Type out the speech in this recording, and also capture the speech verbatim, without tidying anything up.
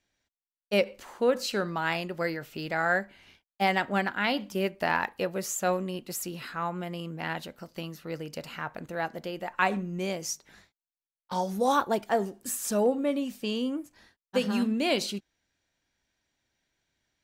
it puts your mind where your feet are. And when I did that, it was so neat to see how many magical things really did happen throughout the day that I missed a lot, like a, so many things that uh-huh. you miss. You